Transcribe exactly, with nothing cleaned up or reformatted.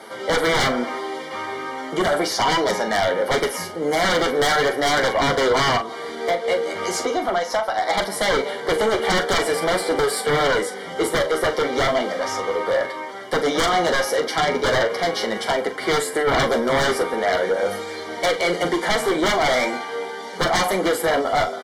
every um, you know, every song is a narrative. Like it's narrative, narrative, narrative all day long. And, and, and speaking for myself, I have to say the thing that characterizes most of those stories is that is that they're yelling at us a little bit. That they're yelling at us and trying to get our attention and trying to pierce through all the noise of the narrative. And and, and because they're yelling, that often gives them a